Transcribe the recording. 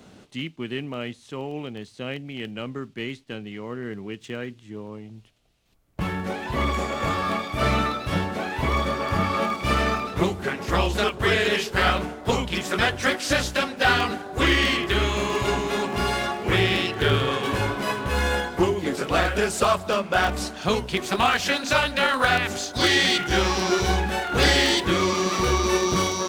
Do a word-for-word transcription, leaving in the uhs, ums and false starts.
deep within my soul and assigned me a number based on the order in which I joined. Who controls the British crown? Who keeps the metric system down? We do, we do. Who keeps Atlantis off the maps? Who keeps the Martians under wraps? We do, we do.